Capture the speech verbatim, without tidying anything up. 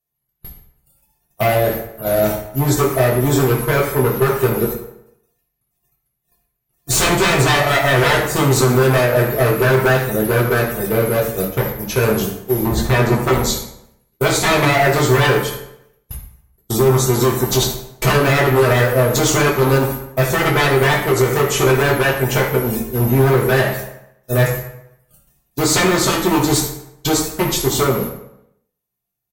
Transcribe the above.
I uh, used it, I'm using a quote from a book, and sometimes I, I, I write things and then I, I, I go back and I go back and I go back and I chop and change all these kinds of things. This time I, I just wrote. It was almost as if it just came out of me, and I, I just wrote, and then I thought about it afterwards. I thought, should I go back and chop it and, and do all of that? And I just somebody said to me, just, just preach the sermon.